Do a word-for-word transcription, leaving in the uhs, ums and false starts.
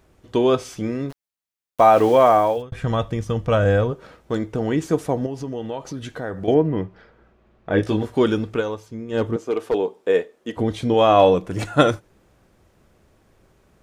Tô assim, parou a aula, chamar atenção pra ela. Ou então, esse é o famoso monóxido de carbono? Aí todo mundo ficou olhando pra ela assim, e a professora falou, é, e continua a aula, tá ligado?